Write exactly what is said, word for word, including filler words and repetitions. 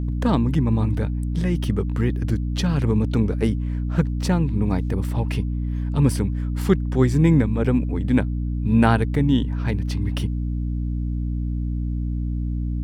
ꯍꯞꯇꯥ ꯑꯃꯒꯤ ꯃꯃꯥꯡꯗ ꯂꯩꯈꯤꯕ ꯕ꯭ꯔꯦꯗ ꯑꯗꯨ ꯆꯥꯔꯕ ꯃꯇꯨꯡꯗ ꯑꯩ ꯍꯛꯆꯥꯡ ꯅꯨꯡꯉꯥꯏꯇꯕ ꯐꯥꯎꯈꯤ ꯑꯃꯁꯨꯡ ꯐꯨꯗ ꯄꯣꯏꯖꯅꯤꯡꯅ ꯃꯔꯝ ꯑꯣꯏꯗꯨꯅ ꯅꯥꯔꯛꯀꯅꯤ ꯍꯥꯏꯅ ꯆꯤꯡꯅꯈꯤ꯫